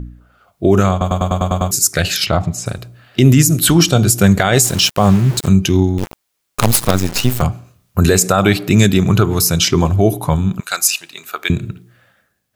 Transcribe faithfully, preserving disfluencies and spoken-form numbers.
oder es ist gleich Schlafenszeit. In diesem Zustand ist dein Geist entspannt und du kommst quasi tiefer und lässt dadurch Dinge, die im Unterbewusstsein schlummern, hochkommen und kannst dich mit ihnen verbinden.